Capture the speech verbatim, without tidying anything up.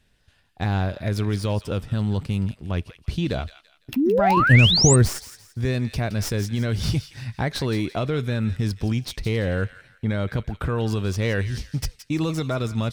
uh, as a result of him looking like PETA. Right. And of course, then Katniss says, you know, he, actually, other than his bleached hair, you know, a couple curls of his hair, he, he looks about as much